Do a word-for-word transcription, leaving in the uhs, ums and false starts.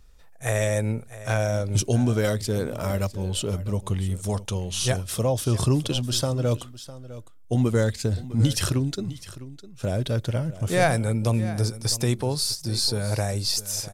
En, um, dus onbewerkte aardappels, uh, broccoli, wortels, ja. uh, vooral veel groenten. Ja, bestaan er ook onbewerkte niet-groenten, fruit uiteraard. Maar ja, en dan, dan ja, de, de stapels, dus uh, rijst,